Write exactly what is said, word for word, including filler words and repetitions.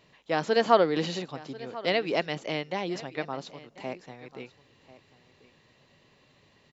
Yeah, so that's how the relationship continued. And then we M S N, then I use my grandmother's phone to text and everything.